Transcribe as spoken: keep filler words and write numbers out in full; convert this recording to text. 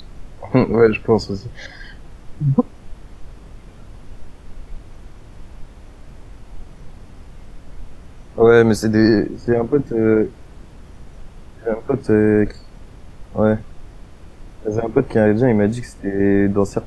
Ouais, je pense aussi. Ouais, mais c'est des, c'est un pote, euh, c'est un pote, euh, qui- ouais, c'est un pote qui a déjà, il m'a dit que c'était dans certains